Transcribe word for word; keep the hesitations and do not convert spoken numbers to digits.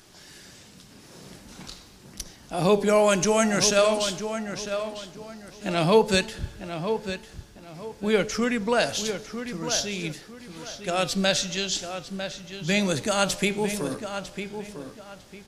I hope you're all enjoying yourselves, enjoying yourselves, and I hope that, and I hope that we are truly blessed we are truly to blessed receive God's messages, God's messages, being with God's people for God's people for